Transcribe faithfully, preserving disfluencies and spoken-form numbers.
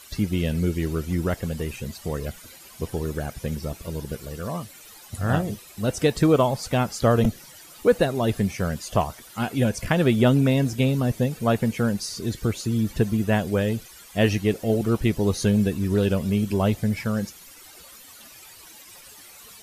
T V and movie review recommendations for you before we wrap things up a little bit later on. All right. Uh, let's get to it all, Scott, starting with that life insurance talk. Uh, you know, it's kind of a young man's game, I think. Life insurance is perceived to be that way. As you get older, people assume that you really don't need life insurance.